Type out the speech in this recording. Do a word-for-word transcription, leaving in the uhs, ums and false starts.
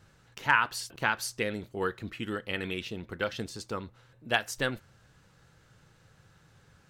CAPS, CAPS standing for Computer Animation Production System, that stemmed